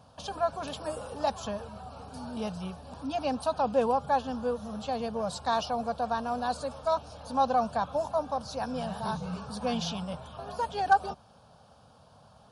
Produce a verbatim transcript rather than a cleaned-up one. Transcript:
W zeszłym roku żeśmy lepsze jedli. Nie wiem, co to było, w każdym razie było z kaszą gotowaną na sypko, z modrą kapuchą, porcja mięcha z gęsiny. Znaczy robię